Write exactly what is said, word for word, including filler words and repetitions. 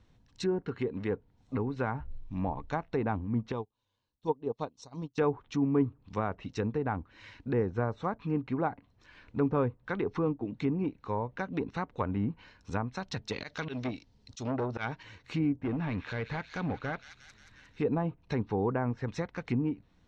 chưa thực hiện việc đấu giá mỏ cát Tây Đằng, Minh Châu thuộc địa phận xã Minh Châu, Chu Minh và thị trấn Tây Đằng để rà soát nghiên cứu lại. Đồng thời, các địa phương cũng kiến nghị có các biện pháp quản lý, giám sát chặt chẽ các đơn vị trúng đấu giá khi tiến hành khai thác các mỏ cát. Hiện nay, thành phố đang xem xét các kiến nghị